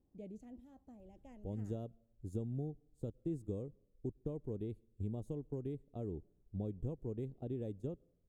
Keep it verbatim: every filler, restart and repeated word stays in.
เดี๋ยวดิฉันพาไปแล้วกันค่ะ পঞ্জাৱ, জম্মু, ছত্তীশগড়, উত্তৰ প্ৰদেশ, হিমাচল প্ৰদেশ আৰু মধ্য প্ৰদেশ আদি ৰাজ্যত